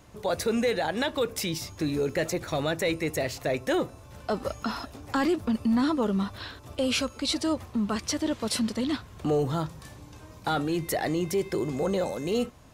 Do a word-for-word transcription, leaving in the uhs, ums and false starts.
পছন্দের রান্না করছিস, তুই ওর কাছে ক্ষমা চাইতে চাস, তাই তো? আরে না বড়মা, এই সব কিছু তো বাচ্চাদেরও পছন্দ, তাই না? মৌহা, আমি জানি যে তোর মনে অনেক